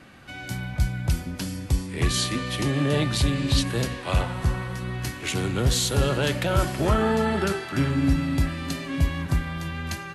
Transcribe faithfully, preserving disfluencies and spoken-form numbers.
Et si tu n'existais pas, je ne serais qu'un point de plus